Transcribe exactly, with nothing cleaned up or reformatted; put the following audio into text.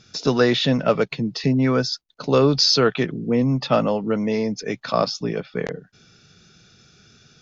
Installation of a continuous closed-circuit wind tunnel remains a costly affair.